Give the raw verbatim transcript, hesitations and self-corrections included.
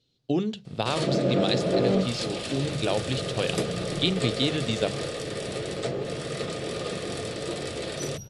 Und warum sind die meisten N F Ts so unglaublich teuer? Gehen wir jede dieser